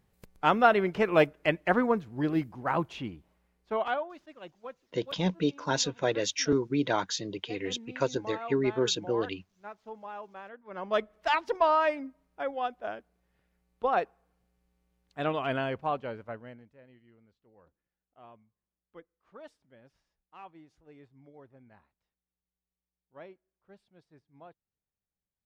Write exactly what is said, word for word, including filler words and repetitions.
I'm not even kidding. Like, and everyone's really grouchy. So I always think, like, what they what's can't the be classified as true redox indicators because of their irreversibility. Not so mild-mannered when I'm like, that's mine. I want that. But I don't know, and I apologize if I ran into any of you in the store. Um, but Christmas obviously is more than that, right? Christmas is much